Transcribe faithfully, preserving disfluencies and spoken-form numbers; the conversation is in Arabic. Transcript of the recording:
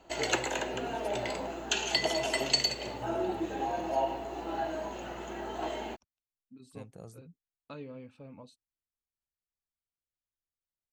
بالظبط. فهمت قصدي؟ آه، ايوه ايوه فاهم قصدي.